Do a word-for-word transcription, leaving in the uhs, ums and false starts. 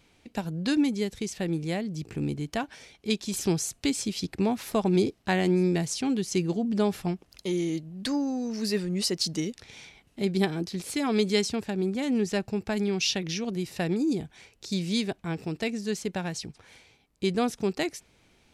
par deux médiatrices familiales diplômées d'État et qui sont spécifiquement formées à l'animation de ces groupes d'enfants. Et d'où vous est venue cette idée ? Eh bien, tu le sais, en médiation familiale, nous accompagnons chaque jour des familles qui vivent un contexte de séparation. Et dans ce contexte,